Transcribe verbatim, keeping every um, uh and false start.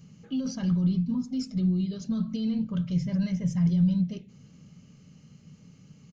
Los algoritmos distribuidos no tienen por que ser necesariamente